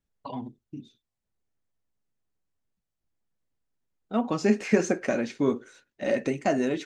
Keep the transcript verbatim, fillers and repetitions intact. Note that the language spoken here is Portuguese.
Com- Não, com certeza, cara. Tipo, é, tem cadeira,